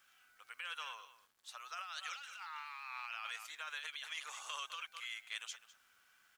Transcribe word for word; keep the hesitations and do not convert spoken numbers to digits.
Lo primero de todo, saludar a Yolanda, la vecina de mi amigo Torqui, que no sé...